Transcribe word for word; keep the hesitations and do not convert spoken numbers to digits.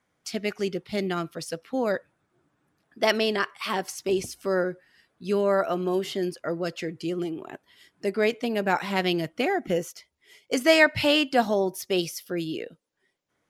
typically depend on for support that may not have space for your emotions or what you're dealing with. The great thing about having a therapist is they are paid to hold space for you.